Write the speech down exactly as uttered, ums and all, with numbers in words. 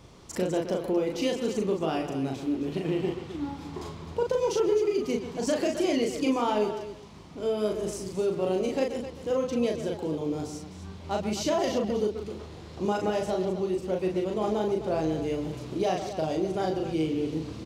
Сказать такое, честность не бывает в нашем мире. Потому что, вы видите, захотели, снимают э, с выбора, не хотят. Короче, нет закона у нас. Обещаю, что будут, Майя Александровна будет справедлива, но она неправильно делает. Я считаю, не знаю другие люди.